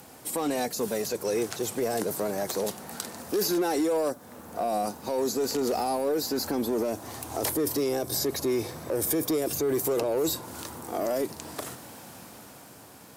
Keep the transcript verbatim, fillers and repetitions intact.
front axle, basically, just behind the front axle. This is not your uh, hose. This is ours. This comes with a, a fifty amp, sixty or fifty amp, thirty foot hose. All right.